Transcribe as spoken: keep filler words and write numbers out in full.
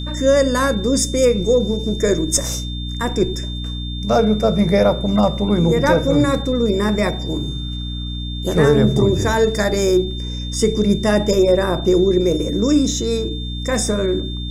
Că l-a dus pe Gogu cu căruța. Atât. L-a ajutat fiindcă era cumnatul lui. Nu era cumnatul lui, n-avea cum. Era într-un hal care securitatea era pe urmele lui și ca să-l